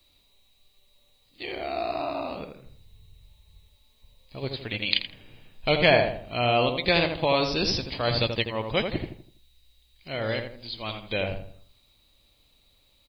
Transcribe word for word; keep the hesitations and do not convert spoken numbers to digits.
Yeah. That looks pretty neat. Okay, uh, let me go ahead and pause this and try something real quick. Alright, just wanted to